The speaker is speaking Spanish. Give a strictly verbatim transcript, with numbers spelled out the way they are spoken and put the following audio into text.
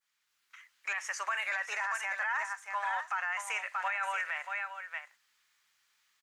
Se supone que la tiras hacia atrás, hacia como atrás, para decir, como para voy, a volver, voy a volver.